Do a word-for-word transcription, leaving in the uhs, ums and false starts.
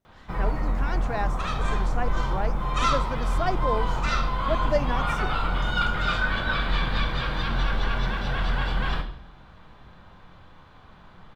Now we can contrast this with the disciples, right? Because the disciples, what do they not see?